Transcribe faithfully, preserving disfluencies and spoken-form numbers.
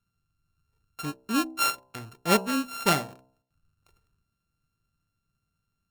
to each and every cell.